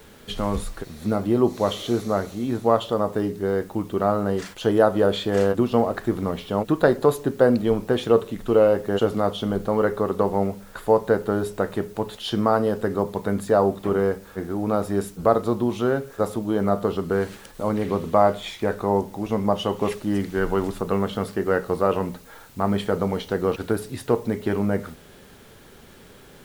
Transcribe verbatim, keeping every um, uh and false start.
Śląsk na wielu płaszczyznach i zwłaszcza na tej kulturalnej przejawia się dużą aktywnością. Tutaj to stypendium, te środki, które przeznaczymy, tą rekordową kwotę, to jest takie podtrzymanie tego potencjału, który u nas jest bardzo duży. Zasługuje na to, żeby o niego dbać. Jako Urząd Marszałkowski Województwa Dolnośląskiego, jako zarząd mamy świadomość tego, że to jest istotny kierunek